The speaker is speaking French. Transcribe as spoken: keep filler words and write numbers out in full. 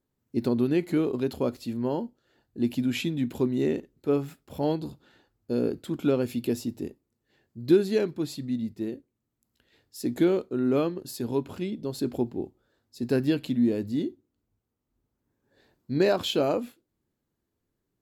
étant donné que rétroactivement, les kiddushin du premier peuvent prendre euh, toute leur efficacité. Deuxième possibilité, c'est que l'homme s'est repris dans ses propos, c'est-à-dire qu'il lui a dit « Me'arshav »